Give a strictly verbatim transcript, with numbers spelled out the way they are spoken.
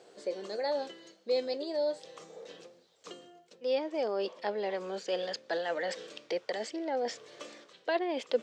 Segundo grado, bienvenidos. El día de hoy hablaremos de las palabras tetrasílabas. Para esto